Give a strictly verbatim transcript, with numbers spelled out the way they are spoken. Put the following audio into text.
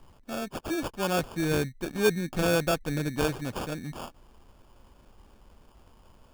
Uh, it's just what I said, that you wouldn't care about the mitigation of sentence.